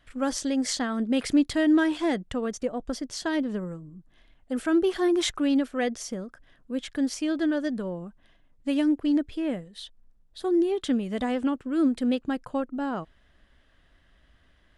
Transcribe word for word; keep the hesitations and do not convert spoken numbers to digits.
rustling sound makes me turn my head towards the opposite side of the room, and from behind a screen of red silk, which concealed another door, the young queen appears, so near to me that I have not room to make my court bow.